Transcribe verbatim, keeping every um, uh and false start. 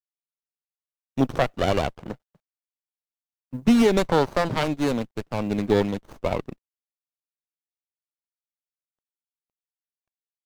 Mutfakla alakalı. Bir yemek olsan hangi yemekte kendini görmek isterdin?